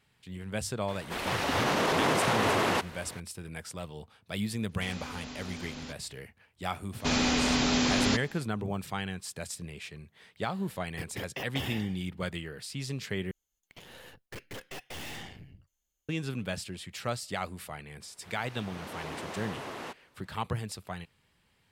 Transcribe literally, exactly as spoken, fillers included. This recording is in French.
And you've invested all that you can. Now it's time to take those investments to the next level by using the brand behind every great investor, Yahoo Finance. As America's number one finance destination, Yahoo Finance has everything you need, whether you're a seasoned trader. Millions of investors who trust Yahoo Finance to guide them on their financial journey. For comprehensive finance.